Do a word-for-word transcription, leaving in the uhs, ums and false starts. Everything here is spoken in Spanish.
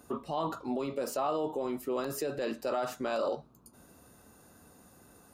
punk muy pesado con influencias del thrash metal.